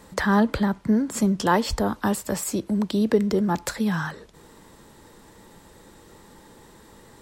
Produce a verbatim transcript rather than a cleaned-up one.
Metallplatten sind leichter als das sie umgebende Material.